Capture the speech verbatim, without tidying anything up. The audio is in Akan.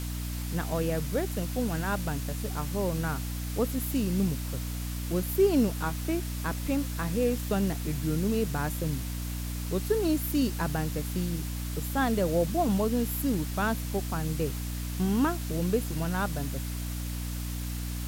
na ɔyɛ Britain fo wɔn abankɛse ahorow na wɔsisi no mu kɔ. Wɔsii no afe apem aheesuon na aduonum ebaasa mu. Wɔtumi sii abankɛse yi osan dɛ wɔbɔ mmɔden siw France fo kwan dɛ mma wɔn besi wɔn abankɛse.